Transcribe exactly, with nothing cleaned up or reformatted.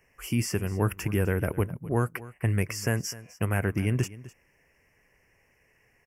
cohesive and work together, that would work and make sense no matter the industry.